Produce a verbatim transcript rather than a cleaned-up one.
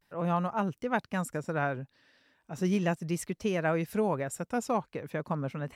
Och jag har nog alltid varit ganska sådär, alltså gillat att diskutera och ifrågasätta saker. För jag kommer från ett